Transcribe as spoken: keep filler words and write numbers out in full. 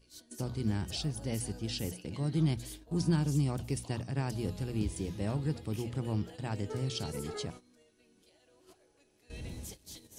šezdeset šeste. godine uz Narodni orkestar Radio televizije Beograd pod upravom Radeta Jašarevića.